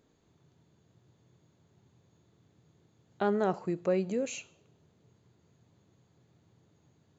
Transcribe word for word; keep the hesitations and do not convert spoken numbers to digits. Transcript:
а нахуй пойдешь